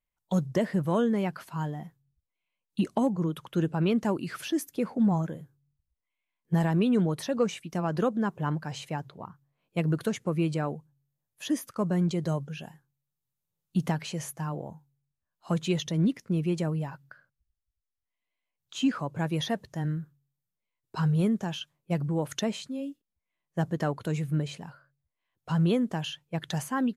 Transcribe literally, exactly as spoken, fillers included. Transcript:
oddechy wolne jak fale i ogród, który pamiętał ich wszystkie humory. Na ramieniu młodszego świtała drobna plamka światła, jakby ktoś powiedział: wszystko będzie dobrze. I tak się stało, choć jeszcze nikt nie wiedział jak. Cicho, prawie szeptem: pamiętasz, jak było wcześniej? Zapytał ktoś w myślach. Pamiętasz, jak czasami